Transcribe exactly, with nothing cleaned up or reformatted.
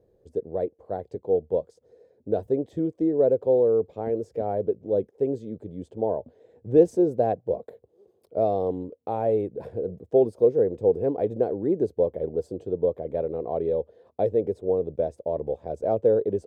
that write practical books. Nothing too theoretical or pie in the sky, but like things that you could use tomorrow. This is that book. Um, I, full disclosure, I even told him I did not read this book. I listened to the book. I got it on audio. I think it's one of the best Audible has out there. It is